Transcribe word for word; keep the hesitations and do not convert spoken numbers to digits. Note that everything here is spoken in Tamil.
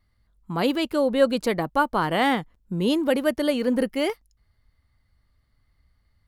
மை வைக்க உபயோகிச்ச டப்பா பாரேன், மீன் வடிவத்துல இருந்திருக்கு.